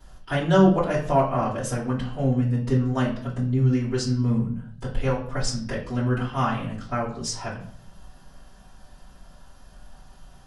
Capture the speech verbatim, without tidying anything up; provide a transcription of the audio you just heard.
I know what I thought of as I went home in the dim light of the newly risen moon, the pale crescent that glimmered high in a cloudless heaven.